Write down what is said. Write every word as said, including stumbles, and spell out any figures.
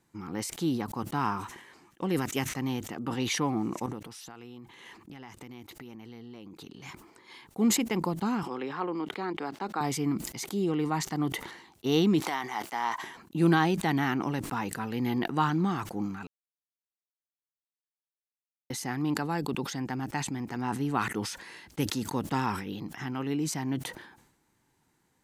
Leski ja Cotard olivat jättäneet Brichon odotussaliin ja lähteneet pienelle lenkille. Kun sitten Cotard oli halunnut kääntyä takaisin, Ski oli vastannut, ei mitään hätää, juna ei tänään ole paikallinen, vaan maakunnallinen. Minkä vaikutuksen tämä täsmentämä vivahdus teki Cotardiin, hän oli lisännyt,